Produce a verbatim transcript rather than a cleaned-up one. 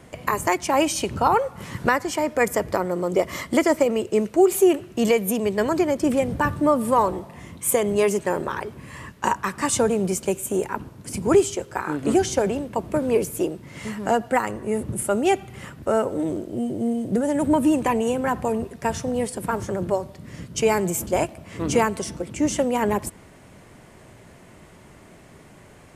asaj që ai shikon me atë që ai percepton në mendje. Le të themi, impulsi i leximit në mendjen e tij vjen pak më vonë se njerëzit normal. A ka shërim disleksia? Sigurisht që ka. Jo shërim, po përmirësim. Pra, fëmijët, do të thënë nuk më vijnë tani emra, por ka shumë njerëz të famshëm në botë që janë dislek, që janë të shkëlqyeshëm, janë